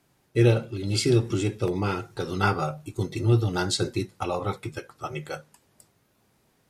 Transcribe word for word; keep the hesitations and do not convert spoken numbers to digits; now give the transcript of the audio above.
Era l'inici del projecte humà que donava i continua donant sentit a l'obra arquitectònica.